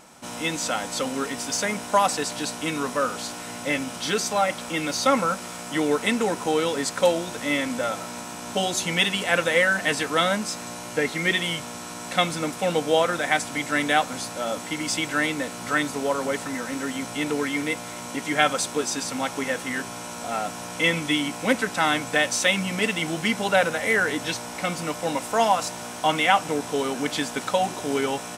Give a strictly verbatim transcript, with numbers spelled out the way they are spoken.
inside. So we're, it's the same process, just in reverse. And just like in the summer, your indoor coil is cold and uh, pulls humidity out of the air as it runs. The humidity comes in the form of water that has to be drained out. There's a P V C drain that drains the water away from your indoor, indoor unit if you have a split system like we have here. Uh, in the wintertime, that same humidity will be pulled out of the air. It just comes in the form of frost on the outdoor coil, which is the cold coil